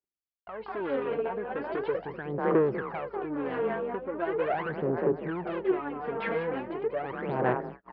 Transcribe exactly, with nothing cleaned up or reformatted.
R C A and other prestigious design schools across India who provide their artisans with drawings and training to develop products.